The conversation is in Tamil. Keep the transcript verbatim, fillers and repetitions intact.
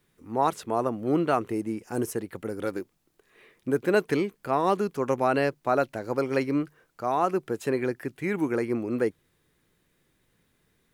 மார்ச் மாதம் மூன்றாம் தேதி அனுசரிக்கப்படுகிறது. இந்த தினத்தில் காது தொடர்பான பல தகவல்களையும் காது பிரச்சனைகளுக்கு தீர்வுகளையும் முன்வை